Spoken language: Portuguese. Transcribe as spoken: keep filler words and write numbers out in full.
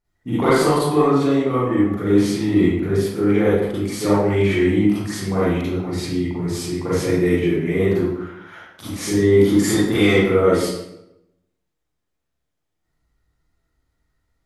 E quais são os planos aí, meu amigo, para esse, para esse projeto? O que que você almeja aí? O que que você imagina com esse, com esse, com essa ideia de evento? O que que você, o que que você tem aí para nós?